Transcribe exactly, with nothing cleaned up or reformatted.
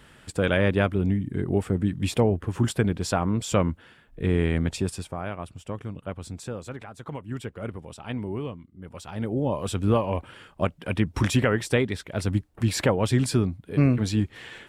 eller af, at jeg er blevet ny øh, ordfører. Vi, vi står på fuldstændig det samme, som øh, Mattias Tesfaye og Rasmus Stoklund repræsenterede. Så er det klart, så kommer vi jo til at gøre det på vores egen måde, og med vores egne ord og så videre. Og, og, og det, politik er jo ikke statisk. Altså, vi, vi skal jo også hele tiden, øh, mm. kan man sige,